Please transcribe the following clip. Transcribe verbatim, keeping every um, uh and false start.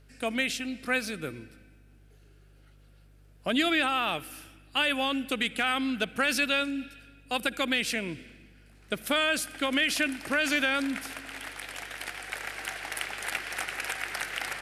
Commission President. On your behalf, I want to become the President of the Commission, the first Commission President